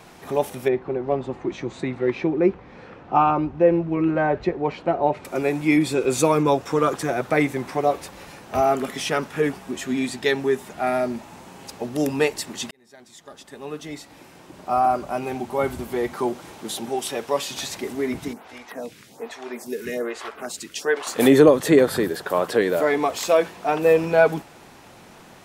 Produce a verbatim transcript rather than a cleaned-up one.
off the vehicle, it runs off, which you'll see very shortly. Um, then we'll uh, jet wash that off and then use a, a Zymol product, a, a bathing product, um, like a shampoo, which we'll use again with um, a wool mitt, which again is anti-scratch technologies. Um, and then we'll go over the vehicle with some horsehair brushes just to get really deep detail into all these little areas and the plastic trims. It needs a lot of T L C, this car, I'll tell you that. Very much so. And then uh, we'll